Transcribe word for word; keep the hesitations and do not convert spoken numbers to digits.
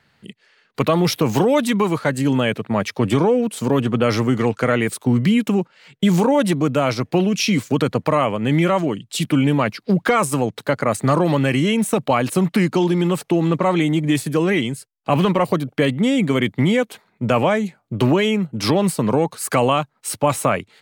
Потому что вроде бы выходил на этот матч Коди Роудс, вроде бы даже выиграл королевскую битву, и вроде бы даже, получив вот это право на мировой титульный матч, указывал-то как раз на Романа Рейнса, пальцем тыкал именно в том направлении, где сидел Рейнс. А потом проходит пять дней и говорит: нет, давай, Дуэйн, Джонсон, Рок, Скала, спасай.